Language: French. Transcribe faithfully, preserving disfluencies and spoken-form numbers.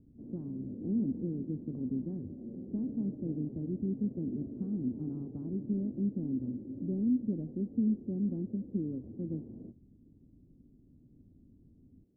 flour, and irresistible desserts. Start by saving thirty-three percent with Prime on all body care and candles. Then get a fifteen stem bunch of tulips for the